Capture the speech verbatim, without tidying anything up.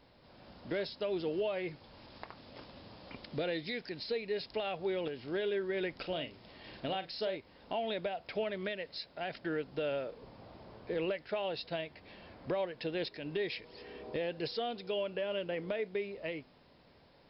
dress those away. But as you can see, this flywheel is really, really clean. And like I say, only about twenty minutes after the electrolysis tank brought it to this condition. And the sun's going down, and there may be a